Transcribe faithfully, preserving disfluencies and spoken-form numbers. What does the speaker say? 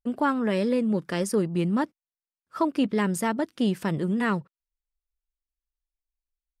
Ánh quang lóe lên một cái rồi biến mất, không kịp làm ra bất kỳ phản ứng nào.